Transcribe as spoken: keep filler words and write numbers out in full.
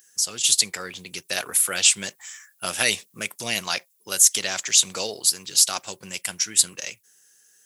So it's just encouraging to get that refreshment of, hey, make a plan. Like, let's get after some goals and just stop hoping they come true someday.